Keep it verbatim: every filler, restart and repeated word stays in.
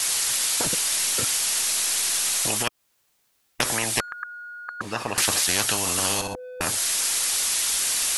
دخلوا في شخصيته ولا